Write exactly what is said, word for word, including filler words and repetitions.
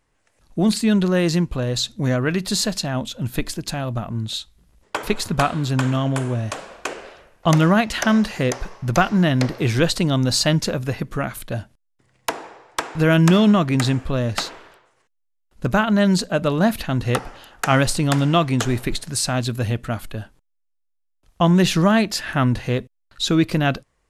Once the underlay is in place, we are ready to set out and fix the tile battens. Fix the battens in the normal way. On the right hand hip, the batten end is resting on the centre of the hip rafter. There are no noggins in place. The batten ends at the left hand hip are resting on the noggins we fixed to the sides of the hip rafter. On this right hand hip, so we can add